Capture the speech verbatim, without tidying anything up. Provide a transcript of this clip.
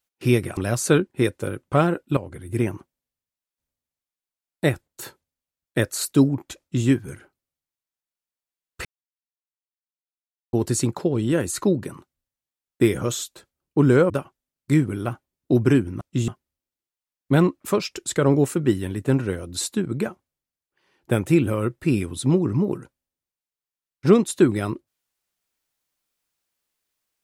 Hegan läser heter Per Lagergren. ett. Ett stort djur. Gå till sin koja i skogen. Det är höst och löda, gula och bruna. Men först ska de gå förbi en liten röd stuga. Den tillhör P O:s mormor. Runt stugan